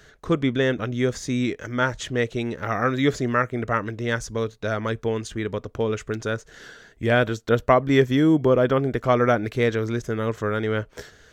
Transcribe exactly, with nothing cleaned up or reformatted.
could be blamed on the U F C matchmaking or the U F C marketing department. He asked about uh, Mike Bones' tweet about the Polish princess. Yeah, there's there's probably a few, but I don't think they call her that in the cage. I was listening out for it anyway.